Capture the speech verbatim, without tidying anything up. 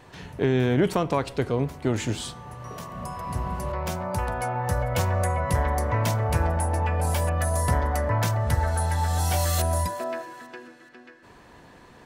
Ee, lütfen takipte kalın. Görüşürüz.